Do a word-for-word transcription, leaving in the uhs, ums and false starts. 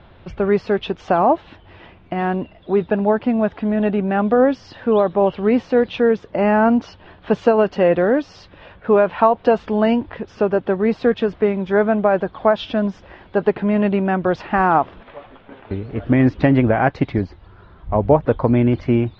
the research itself, and we've been working with community members who are both researchers and facilitators who have helped us link so that the research is being driven by the questions that the community members have. It means changing the attitudes of both the community